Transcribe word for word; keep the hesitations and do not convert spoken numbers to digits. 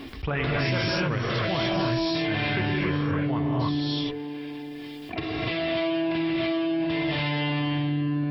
Playing separate twice, fifty once.